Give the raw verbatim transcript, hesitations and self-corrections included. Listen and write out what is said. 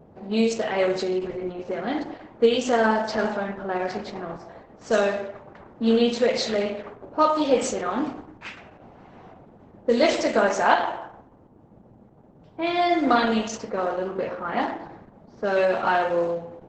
use the A L G within New Zealand, these are telephone polarity channels. So you need to actually pop your headset on, the lifter goes up, and mine needs to go a little bit higher. So I will